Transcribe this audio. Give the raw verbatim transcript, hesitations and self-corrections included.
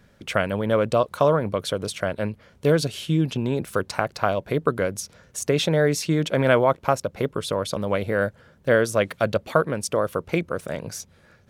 trend, and we know adult coloring books are this trend, and there's a huge need for tactile paper goods. Stationery is huge. I mean, I walked past a Paper Source on the way here. There's like a department store for paper things.